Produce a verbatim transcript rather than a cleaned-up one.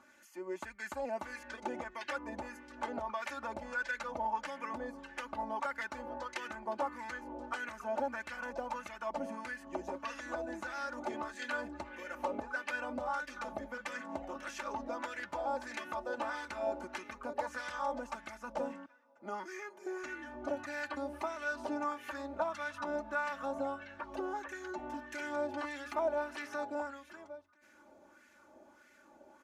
Se we shake sem aviso, ninguém pra bater nisso. E não bate daqui até que eu morro compromisso. Tô com louca que é tempo, tô todo em contar com isso. A nossa renda é cara, então vou já dar prejuízo. E eu já posso realizar o que imaginei. Por a família, pera morte, tá viver bem. Toda show de amor e paz e não falta nada. Que tudo que essa alma esta casa tem. Não entendo pra que é que falas se no final vais me dar razão. Tô atento, tenho as minhas falhas e só que no fim vais...